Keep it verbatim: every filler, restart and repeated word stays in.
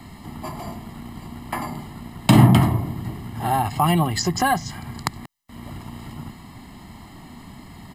Ah, finally, success!